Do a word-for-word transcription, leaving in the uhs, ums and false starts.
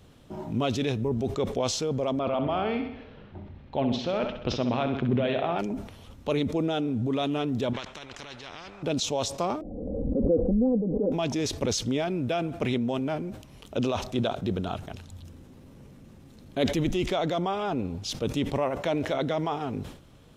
majlis berbuka puasa beramai-ramai, konsert, persembahan kebudayaan, perhimpunan bulanan jabatan kerajaan dan swasta. Semua bentuk majlis peresmian dan perhimpunan adalah tidak dibenarkan. Aktiviti keagamaan seperti perarakan keagamaan,